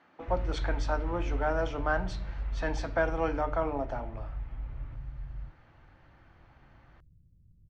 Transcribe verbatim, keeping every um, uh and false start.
No pot descansar dues jugades o mans sense perdre el lloc en la taula.